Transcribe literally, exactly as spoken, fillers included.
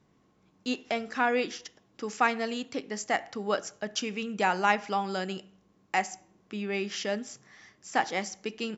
it encouraged to finally take the step towards achieving their Lifelong Learning aspirations such as picking